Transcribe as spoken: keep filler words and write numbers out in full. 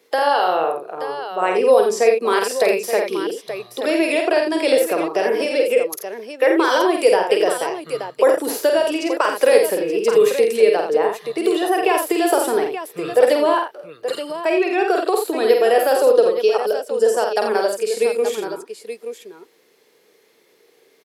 आता वाढीव onsite marks टाईटसाठी तू काही वेगळे प्रयत्न केलेस का मग? कारण हे वेगळे, कारण मला माहितीये दाते कसा आहे, पण पुस्तकातली जी पात्र आहेत सगळी जी गोष्टीतली आहेत आपल्या, ती तुझ्यासारखी असतीलच असं नाही. तर तेव्हा तर तेव्हा काही वेगळं करतोस तू. म्हणजे बऱ्याच असं होतं की आपलं, तू जसं आता म्हणालास की श्रीकृष्ण श्रीकृष्ण